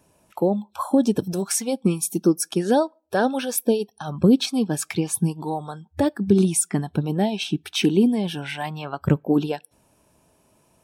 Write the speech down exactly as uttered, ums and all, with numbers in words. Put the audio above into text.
Ком входит в двухсветный институтский зал, там уже стоит обычный воскресный гомон, так близко напоминающий пчелиное жужжание вокруг улья.